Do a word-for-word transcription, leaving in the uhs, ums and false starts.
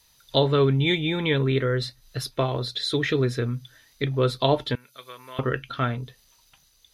Although new union leaders espoused socialism, it was often of a moderate kind.